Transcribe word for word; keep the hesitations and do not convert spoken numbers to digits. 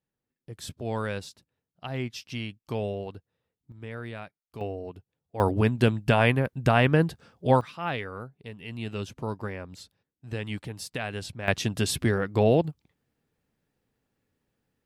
Explorist, I H G Gold, Marriott Gold, or Wyndham Dyna- Diamond, or higher in any of those programs, then you can status match into Spirit Gold.